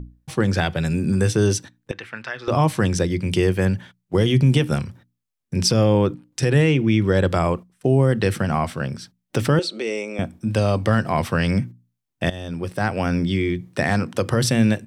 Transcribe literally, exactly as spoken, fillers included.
offerings happen. And this is the different types of offerings that you can give and where you can give them. And so today we read about four different offerings. The first being the burnt offering. And with that one, you the the person